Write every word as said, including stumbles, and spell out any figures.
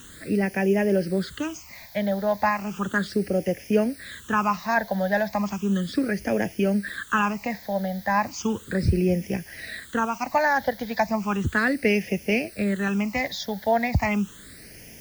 y la calidad de los bosques en Europa, reforzar su protección, trabajar, como ya lo estamos haciendo, en su restauración, a la vez que fomentar su resiliencia. Trabajar con la certificación forestal P F C eh, realmente supone estar en